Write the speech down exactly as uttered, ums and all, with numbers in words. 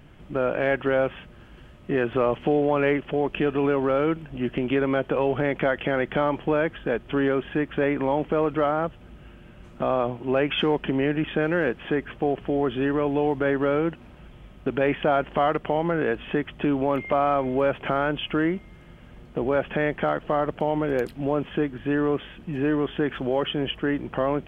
The address is uh, four one eight four Kildare Road. You can get them at the Old Hancock County Complex at three oh six eight Longfellow Drive. Uh, Lakeshore Community Center at six four four zero Lower Bay Road. The Bayside Fire Department at six two one five West Hines Street. The West Hancock Fire Department at one six zero zero six Washington Street in Pearlington.